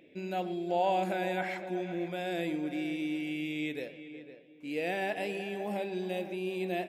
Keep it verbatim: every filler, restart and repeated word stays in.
إن الله يحكم ما يريد. يا أيها الذين